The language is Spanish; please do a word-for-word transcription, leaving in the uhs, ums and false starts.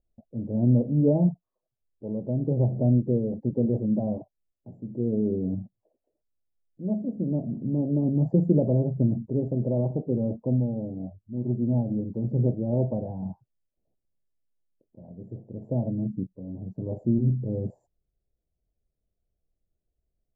entrenando I A, por lo tanto es bastante, estoy todo el día sentado. Así que no sé si, no, no, no, no sé si la palabra es que me estresa el trabajo, pero es como muy rutinario. Entonces lo que hago para, para desestresarme, si podemos decirlo así, es